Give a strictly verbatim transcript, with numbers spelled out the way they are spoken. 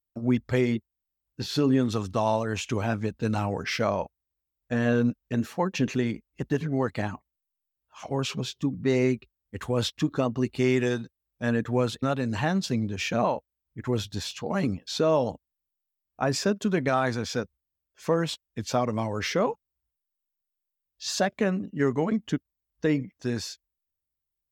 we paid zillions of dollars to have it in our show. And unfortunately, it didn't work out. The horse was too big, it was too complicated, and it was not enhancing the show. It was destroying it. So I said to the guys, I said, first, it's out of our show. Second, you're going to take this